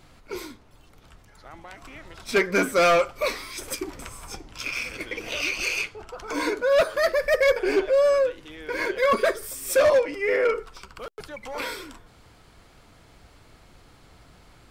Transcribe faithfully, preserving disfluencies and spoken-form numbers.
Check this out. It was so huge. What's your point?